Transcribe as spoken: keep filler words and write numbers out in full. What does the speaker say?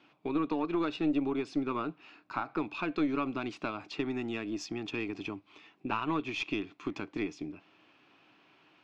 오늘은 또 어디로 가시는지 모르겠습니다만 가끔 팔도 유람 다니시다가 재밌는 이야기 있으면 저에게도 좀 나눠주시길 부탁드리겠습니다.